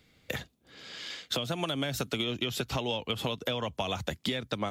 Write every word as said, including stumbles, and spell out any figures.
Se on semmoinen mesta, että jos et halua, jos haluat Eurooppaa lähteä kiertämään,